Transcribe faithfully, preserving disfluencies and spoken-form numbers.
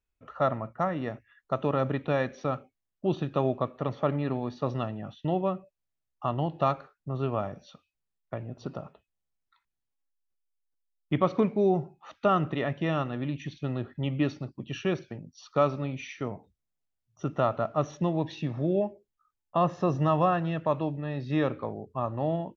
дхарма-кая, которое обретается после того, как трансформировалось сознание основа, оно так называется. Конец цитаты. И поскольку в тантре океана величественных небесных путешественниц сказано еще, цитата, «Основа всего – осознавание, подобное зеркалу, оно